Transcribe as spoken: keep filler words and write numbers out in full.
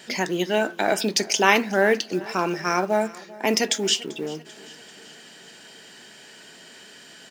Karriere eröffnete Klein Hurd in Palm Harbor ein Tattoo-Studio.